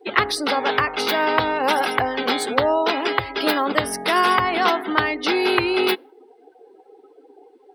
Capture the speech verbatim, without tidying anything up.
The actions of the actions, walking on the sky of my dreams.